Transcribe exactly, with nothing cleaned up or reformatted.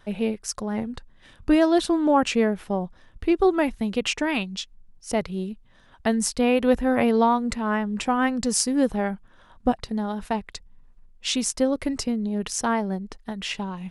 he exclaimed. "Be a little more cheerful. People may think it strange," said he, and stayed with her a long time, trying to soothe her, but to no effect. She still continued silent and shy.